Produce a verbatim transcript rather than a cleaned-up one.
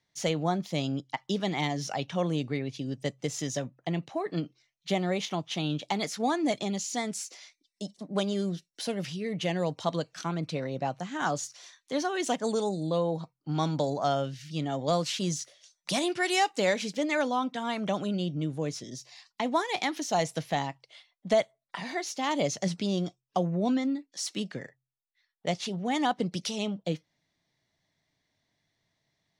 say one thing, even as I totally agree with you that this is a, an important generational change. And it's one that, in a sense, when you sort of hear general public commentary about the House, there's always like a little low mumble of, you know, well, she's getting pretty up there. She's been there a long time. Don't we need new voices? I want to emphasize the fact that her status as being a woman speaker, that she went up and became a